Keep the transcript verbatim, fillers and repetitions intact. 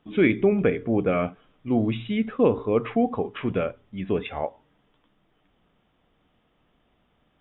最东北部的鲁西特河出口处的一座桥。